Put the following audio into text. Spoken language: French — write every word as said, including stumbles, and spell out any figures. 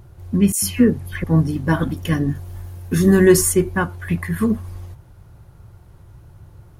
Messieurs, répondit Barbicane, je ne le sais pas plus que vous.